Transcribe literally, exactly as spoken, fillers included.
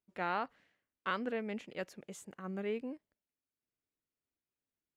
gar andere Menschen eher zum Essen anregen?